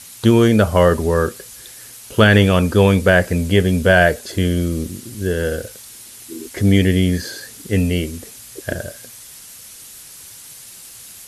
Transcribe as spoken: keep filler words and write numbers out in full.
doing the hard work, planning on going back and giving back to the communities in need. Uh,